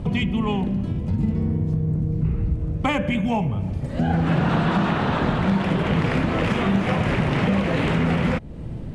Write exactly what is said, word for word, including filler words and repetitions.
Título Peppy Woman.